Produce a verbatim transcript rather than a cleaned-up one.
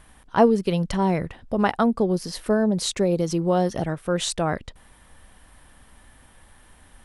I was getting tired, but my uncle was as firm and straight as he was at our first start.